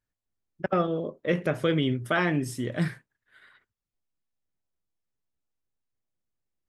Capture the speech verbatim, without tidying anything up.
No, esta fue mi infancia.